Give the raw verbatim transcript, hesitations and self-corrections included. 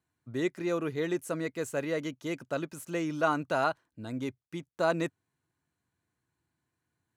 ಬೇಕ್ರಿಯವ್ರು ಹೇಳಿದ್ ಸಮಯಕ್ಕೆ ಸರ್ಯಾಗಿ ಕೇಕ್ ತಲುಪಿಸ್ಲೇ ಇಲ್ಲ ಅಂತ ನಂಗೆ ಪಿತ್ತ, ನೆತ್ತಿ